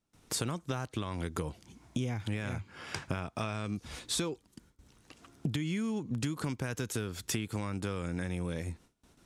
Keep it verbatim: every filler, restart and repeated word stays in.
So not that long ago. Yeah. Yeah. yeah. Uh, um, so do you do competitive Taekwondo in any way?